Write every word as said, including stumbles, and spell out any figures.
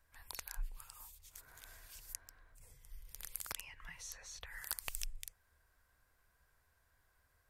and that will, me and my sister